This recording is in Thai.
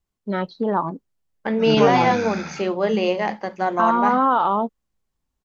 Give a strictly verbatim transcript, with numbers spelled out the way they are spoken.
นาขี้ร้อนมันมีไร่ตัวร้อนองุ่นซิลเวอร์เลกอะแต่ละอ๋อร้อนปะอ๋อ